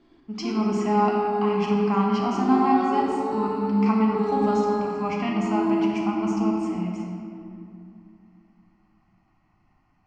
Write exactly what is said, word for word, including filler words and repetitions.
Ein Thema bisher eigentlich noch gar nicht auseinandergesetzt und kann mir nur grob was darunter vorstellen, deshalb bin ich gespannt, was du erzählst.